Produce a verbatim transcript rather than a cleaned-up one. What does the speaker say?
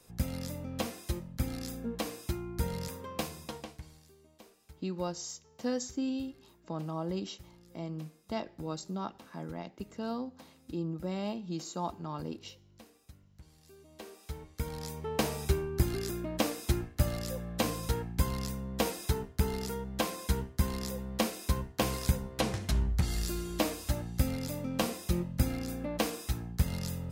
He was thirsty for knowledge, and that was not heretical in where he sought knowledge.